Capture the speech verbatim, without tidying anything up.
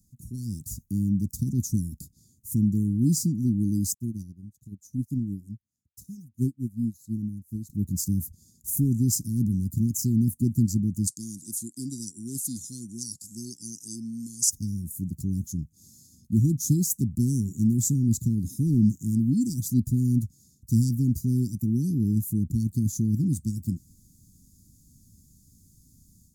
Quiet and the title track from their recently released third album called Truth and Ruin. Ton of great reviews seen them on Facebook and stuff for this album. I cannot say enough good things about this band. If you're into that riffy hard rock, they are a must-have for the collection. You heard Chase the Bear, and their song is called Home, and we'd actually planned to have them play at the Railway for a podcast show. I think it was back in